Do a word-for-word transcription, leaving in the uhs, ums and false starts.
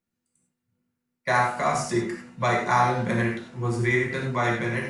Kafka's Sick by Alan Bennett was rewritten by Bennett